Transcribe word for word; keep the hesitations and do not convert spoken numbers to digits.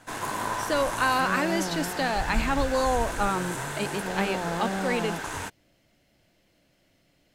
So uh, I was just, uh, I have a little, um, I, it, I upgraded